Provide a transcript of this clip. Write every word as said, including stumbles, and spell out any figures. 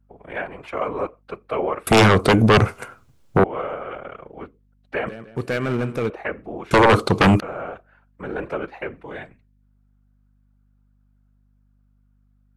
ويعني إن شاء الله تتطور فيها وتكبر و... وتعمل وتعمل اللي أنت بتحبه وشغلك تبقى أنت من اللي أنت بتحبه يعني.